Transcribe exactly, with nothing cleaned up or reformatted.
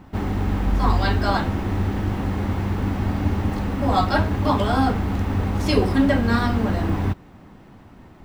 สองวันก่อนผัวก็บอกเลิกสิวขึ้นเต็มหน้าไปหมดเลย